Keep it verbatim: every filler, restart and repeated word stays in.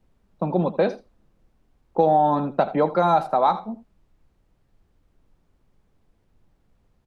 son como test, con tapioca hasta abajo.